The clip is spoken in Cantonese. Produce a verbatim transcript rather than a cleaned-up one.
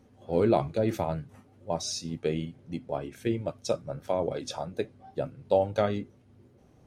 海南雞飯或是被列為非物質文化遺產的仁當雞